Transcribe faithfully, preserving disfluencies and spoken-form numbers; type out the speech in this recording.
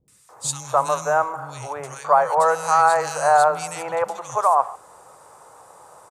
Some of them we prioritize as being able to put off